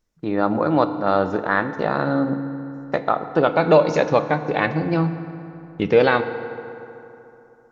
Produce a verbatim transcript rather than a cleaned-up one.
Thì ờ, mỗi một ờ, dự án sẽ sẽ có, tức là các đội sẽ thuộc các dự án khác nhau. Thì tớ làm